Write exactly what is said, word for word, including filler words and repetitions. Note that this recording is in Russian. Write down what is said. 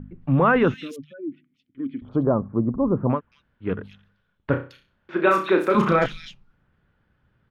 майя стала ставить против цыганства гипноза шаманские барьеры. Так цыганская старушка